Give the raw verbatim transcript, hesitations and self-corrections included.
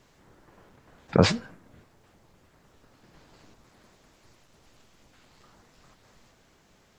Entonces,